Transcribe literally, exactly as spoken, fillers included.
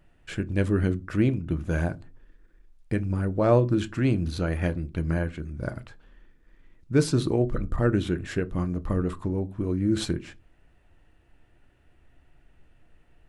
Should never have dreamed of that. In my wildest dreams, I hadn't imagined that. This is open partisanship on the part of colloquial usage.